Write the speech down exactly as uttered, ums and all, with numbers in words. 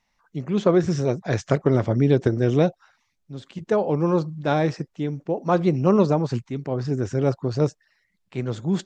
incluso a veces a, a estar con la familia, atenderla, nos quita o no nos da ese tiempo, más bien no nos damos el tiempo a veces de hacer las cosas que nos gustan